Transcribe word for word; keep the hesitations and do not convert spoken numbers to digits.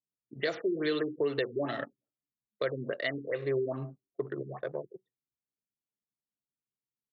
Jeffrey really pulled a boner, but in the end, everyone could laugh about it.